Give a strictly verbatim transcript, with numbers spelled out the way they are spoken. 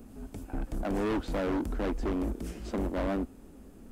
and we're also creating some of our own